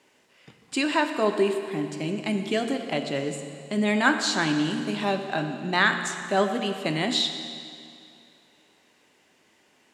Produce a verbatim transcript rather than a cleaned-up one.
Do have gold leaf printing and gilded edges, and they're not shiny. They have a matte, velvety finish.